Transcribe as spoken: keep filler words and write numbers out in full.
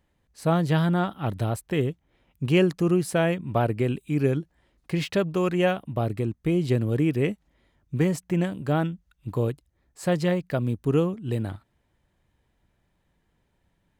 ᱥᱟᱦᱡᱟᱦᱟᱱᱟᱜ ᱟᱨᱫᱟᱥ ᱛᱮ ᱜᱮᱞ ᱛᱩᱨᱩᱭᱥᱟᱭ ᱵᱟᱨᱜᱮᱞ ᱤᱨᱟᱹᱞ ᱠᱷᱨᱤᱥᱴᱟᱵᱫᱚ ᱨᱮᱭᱟᱜ ᱵᱟᱨᱜᱮᱞ ᱯᱮ ᱡᱟᱱᱩᱣᱟᱨᱤ ᱨᱮ ᱵᱮᱥ ᱛᱤᱱᱟᱹᱜ ᱜᱟᱱ ᱜᱚᱡ ᱥᱟᱹᱡᱟᱹᱭ ᱠᱟᱹᱢᱤ ᱯᱩᱨᱟᱹᱣ ᱞᱮᱱᱟ ᱾